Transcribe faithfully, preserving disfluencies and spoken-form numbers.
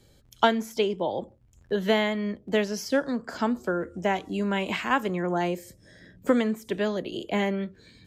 unstable, then there's a certain comfort that you might have in your life from instability. And